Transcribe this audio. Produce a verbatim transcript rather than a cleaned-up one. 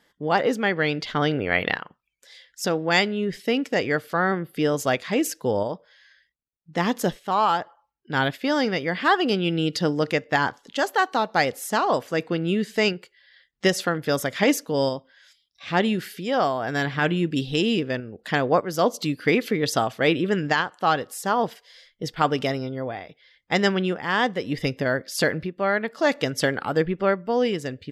What is my brain telling me right now? So when you think that your firm feels like high school, that's a thought, not a feeling that you're having. And you need to look at that, just that thought by itself. Like when you think this firm feels like high school, how do you feel? And then how do you behave? And kind of what results do you create for yourself, right? Even that thought itself is probably getting in your way. And then when you add that you think there are certain people are in a clique and certain other people are bullies and people